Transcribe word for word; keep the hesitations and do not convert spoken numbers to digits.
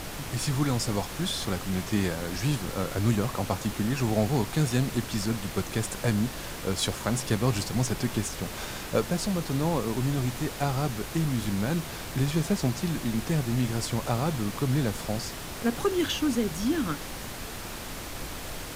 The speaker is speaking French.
Et si vous voulez en savoir plus sur la communauté euh, juive euh, à New York en particulier, je vous renvoie au quinzième épisode du podcast Amis euh, sur Friends qui aborde justement cette question. Euh, passons maintenant euh, aux minorités arabes et musulmanes. Les U S A sont-ils une terre d'immigration arabe comme l'est la France ? La première chose à dire,